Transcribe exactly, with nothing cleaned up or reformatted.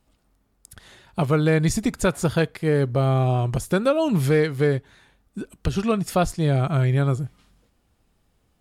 אבל ניסיתי קצת לשחק בסטנדלון, ופשוט לא נתפס לי העניין הזה.